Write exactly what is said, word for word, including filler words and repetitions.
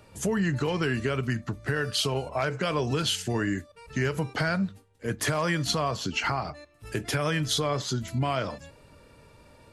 Before you go there, you got to be prepared. So I've got a list for you. Do you have a pen? Italian sausage, hot. Italian sausage, mild.